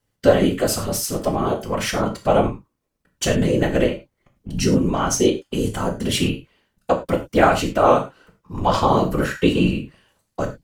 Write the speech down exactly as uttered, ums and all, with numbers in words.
उत्तरैकसहस्रतमात् वर्षात् परं चेन्नैनगरे जून् मासे एतादृशी अप्रत्याशिता महावृष्टिः